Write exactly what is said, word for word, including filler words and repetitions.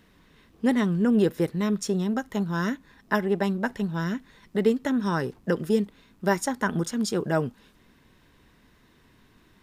Ngân hàng Nông nghiệp Việt Nam chi nhánh Bắc Thanh Hóa, Agribank Bắc Thanh Hóa đã đến thăm hỏi, động viên và trao tặng một trăm triệu đồng